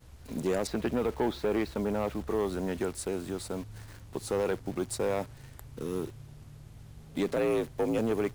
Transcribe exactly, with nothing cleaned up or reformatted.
Já jsem teď měl takovou sérii seminářů pro zemědělce, jezdil jsem po celé republice a je tady poměrně veliký